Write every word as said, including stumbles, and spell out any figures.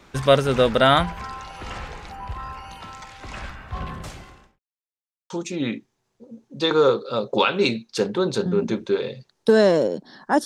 Jest bardzo dobra. 出去这个呃管理整顿整顿，对不对？对，而且